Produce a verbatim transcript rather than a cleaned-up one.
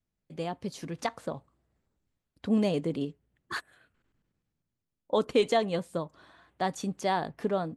내 앞에 줄을 짝 서. 동네 애들이. 어, 대장이었어. 나 진짜 그런